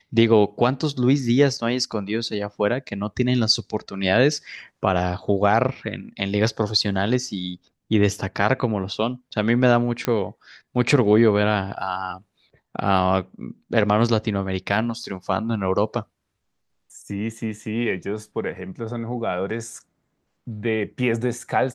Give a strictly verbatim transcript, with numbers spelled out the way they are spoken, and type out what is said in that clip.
Digo, ¿cuántos Luis Díaz no hay escondidos allá afuera que no tienen las oportunidades para jugar en, en ligas profesionales y, y destacar como lo son? O sea, a mí me da mucho, mucho orgullo ver a, a- a hermanos latinoamericanos triunfando en Europa. Sí, sí, sí, ellos, por ejemplo, son jugadores de pies descalzos